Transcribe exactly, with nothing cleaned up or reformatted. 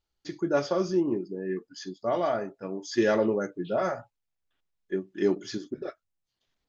se cuidar sozinhos, né? Eu preciso estar lá. Então, se ela não vai cuidar, eu, eu preciso cuidar.